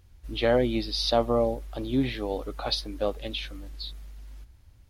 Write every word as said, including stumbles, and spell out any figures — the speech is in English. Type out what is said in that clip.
Jarrah uses several unusual or custom-built instruments.